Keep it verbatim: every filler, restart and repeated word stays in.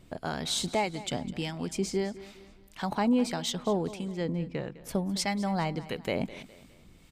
呃时代的转变。我其实很怀念小时候，我听着那个从山东来的北北，